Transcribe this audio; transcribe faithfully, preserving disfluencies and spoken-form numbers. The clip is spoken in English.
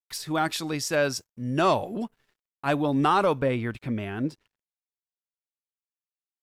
who actually says, no, I will not obey your command.